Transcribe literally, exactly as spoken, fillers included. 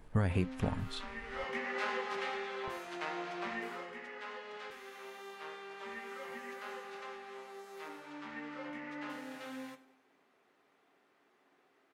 or I hate forms.